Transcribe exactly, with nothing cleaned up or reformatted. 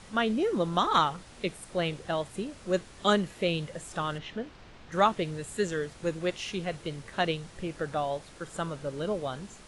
"My new mamma!" exclaimed Elsie, with unfeigned astonishment, dropping the scissors with which she had been cutting paper dolls for some of the little ones.